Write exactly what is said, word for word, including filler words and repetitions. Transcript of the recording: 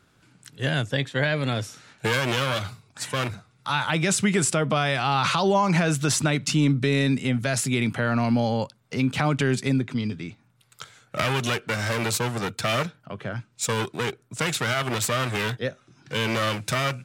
Yeah, thanks for having us. Yeah, yeah, it's fun. I, I guess we could start by uh, how long has the Snipe team been investigating paranormal encounters in the community? I would like to hand this over to Todd. Okay. So, like, thanks for having us on here. Yeah. And um, Todd